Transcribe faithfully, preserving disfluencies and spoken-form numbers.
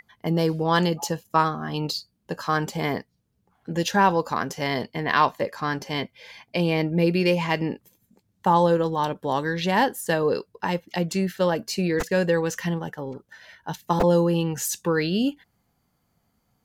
and they wanted to find the content, the travel content and the outfit content. And maybe they hadn't followed a lot of bloggers yet. So I, I do feel like two years ago, there was kind of like a, a following spree.